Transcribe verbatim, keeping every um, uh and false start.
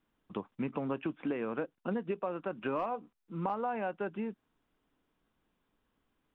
또 미동다 주츠래요래. 아니 디파다 드라 말라야다 디